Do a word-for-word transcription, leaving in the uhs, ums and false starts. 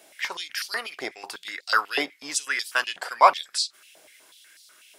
actually training people to be irate, easily offended curmudgeons.